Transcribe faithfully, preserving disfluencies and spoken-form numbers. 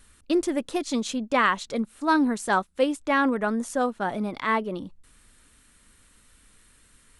Into the kitchen she dashed and flung herself face downward on the sofa in an agony.